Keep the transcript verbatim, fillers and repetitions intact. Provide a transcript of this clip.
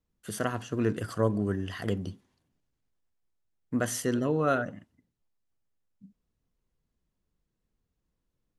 في صراحة في شغل الإخراج والحاجات دي. بس اللي هو